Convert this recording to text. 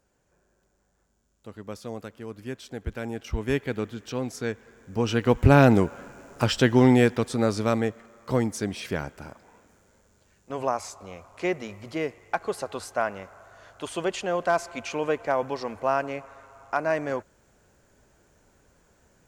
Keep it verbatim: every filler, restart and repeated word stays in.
To chyba są takie odwieczne pytanie człowieka dotyczące Bożego planu, a szczególnie to, co nazywamy końcem świata. No vlastne, kedy, kde, ako sa to stane? To sú večné otázky človeka o Božom pláne a najmä o